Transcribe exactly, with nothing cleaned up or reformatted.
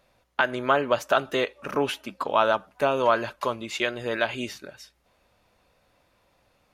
Animal bastante rústico, adaptado a las condiciones de las islas.